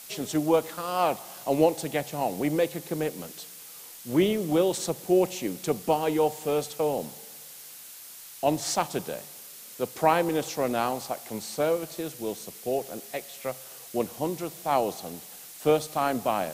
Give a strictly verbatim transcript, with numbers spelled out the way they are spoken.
who work hard and want to get on, we make a commitment. We will support you to buy your first home. On Saturday, the Prime Minister announced that Conservatives will support an extra one hundred thousand first-time buyers.